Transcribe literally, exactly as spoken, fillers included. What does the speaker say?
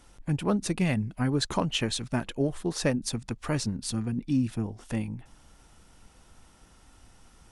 and once again I was conscious of that awful sense of the presence of an evil thing.